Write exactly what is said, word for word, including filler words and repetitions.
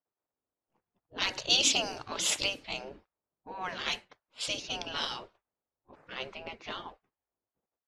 like eating or sleeping, or like seeking love or finding a job.